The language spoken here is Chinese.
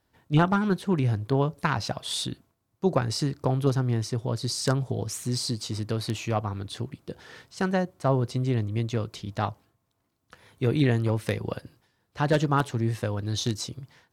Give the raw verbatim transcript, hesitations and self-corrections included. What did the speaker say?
你要帮他们处理很多大小事，不管是工作上面的事或是生活私事，其实都是需要帮他们处理的。像在找我经纪人里面就有提到，有艺人有绯闻，他就要去帮他处理绯闻的事情，